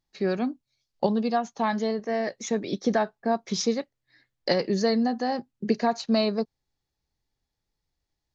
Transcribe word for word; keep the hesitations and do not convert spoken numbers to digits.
yapıyorum. Onu biraz tencerede şöyle bir iki dakika pişirip e, üzerine de birkaç meyve